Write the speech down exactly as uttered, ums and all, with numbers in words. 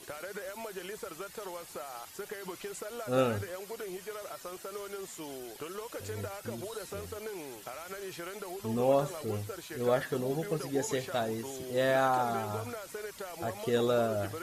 tare da 'yan majalisar zartarwarsa suka yi bikin sallah tare da 'yan gudun hijirar a sansanoninsu tun lokacin da aka bude sansanin a ranar ishirin da hudu ga watan Agustar shekarar dubu biyu da goma sha hudu. É a... aquela...